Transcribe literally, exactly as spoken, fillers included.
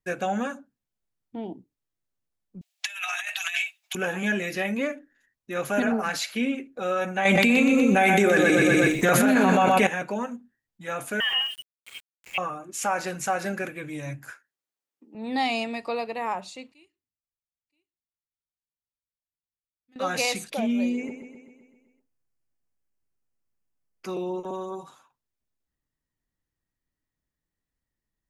देता हूँ मैं। हम्म। दुल्हने दुल्हन दुल्हनिया ले जाएंगे, या फिर हम्म। आशिकी नाइनटीन नाइनटी वाली, या फिर हम आपके हैं कौन, या फिर हाँ साजन, साजन करके भी है एक। नहीं, मेरे को लग रहा है आशिकी। मैं तो गैस आशिकी। कर रही हूँ। तो